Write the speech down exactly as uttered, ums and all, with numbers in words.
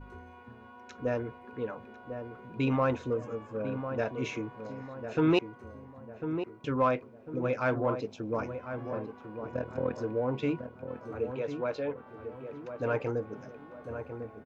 then you know, then be mindful of, of uh, mindful that issue. Uh, that for me, issue. for me to write the way I want it to write, the way I want it to write, that voids the warranty, but it gets wetter, then I can live with that. Then I can live with that.